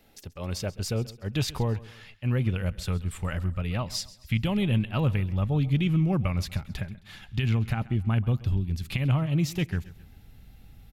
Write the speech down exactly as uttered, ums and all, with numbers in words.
to bonus episodes, our Discord, and regular episodes before everybody else. If you donate at an elevated level, you get even more bonus content. A digital copy of my book, The Hooligans of Kandahar, and a sticker